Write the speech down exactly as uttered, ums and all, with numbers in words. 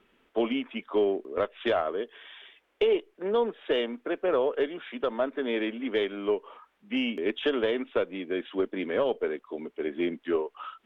politico-razziale, e non sempre però è riuscito a mantenere il livello di eccellenza di, delle sue prime opere, come per esempio